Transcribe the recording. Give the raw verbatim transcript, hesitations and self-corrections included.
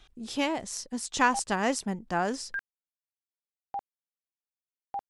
Yes, as chastisement does.